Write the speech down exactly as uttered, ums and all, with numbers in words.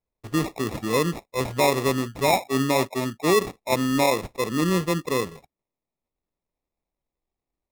discussions es va organitzar un nou concurs amb nous terminis d'entrega.